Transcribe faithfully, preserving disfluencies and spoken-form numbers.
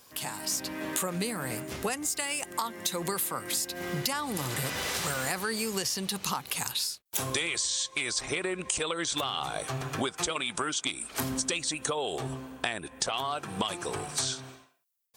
Cast, premiering Wednesday, October first. Download it wherever you listen to podcasts. This is Hidden Killers Live with Tony Bruschi, Stacey Cole, and Todd Michaels.